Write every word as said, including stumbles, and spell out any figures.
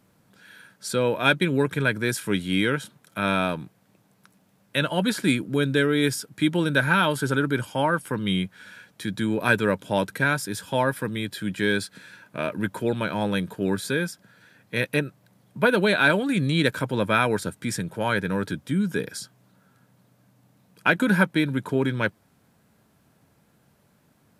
So I've been working like this for years. Um, and obviously, when there is people in the house, it's a little bit hard for me to do either a podcast. It's hard for me to just uh, record my online courses. And, and by the way, I only need a couple of hours of peace and quiet in order to do this. I could have been recording my